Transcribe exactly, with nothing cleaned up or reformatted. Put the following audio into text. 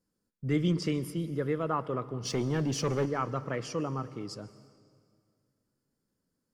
De Vincenzi gli aveva dato la consegna di sorvegliar da presso la marchesa.